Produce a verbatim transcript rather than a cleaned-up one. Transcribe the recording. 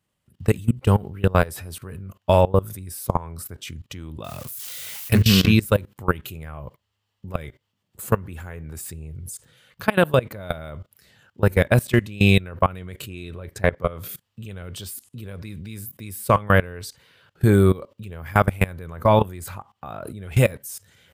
that you don't realize has written all of these songs that you do love. And mm-hmm. she's like breaking out like from behind the scenes, kind of like a like a Esther Dean or Bonnie McKee like type of, you know, just, you know, these these these songwriters who, you know, have a hand in like all of these uh, you know, hits.